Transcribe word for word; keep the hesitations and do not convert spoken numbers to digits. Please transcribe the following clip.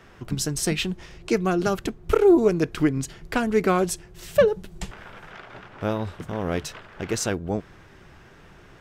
Welcome sensation. Give my love to Prue and the twins. Kind regards, Philip. Well, alright. I guess I won't